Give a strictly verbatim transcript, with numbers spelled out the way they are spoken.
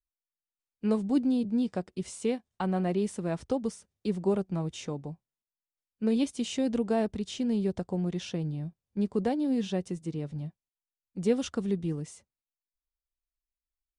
Но в будние дни, как и все, она на рейсовый автобус и в город на учебу. Но есть еще и другая причина ее такому решению – никуда не уезжать из деревни. Девушка влюбилась.